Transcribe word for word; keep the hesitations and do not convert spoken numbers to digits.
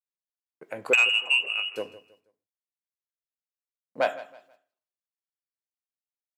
Ancora Beh.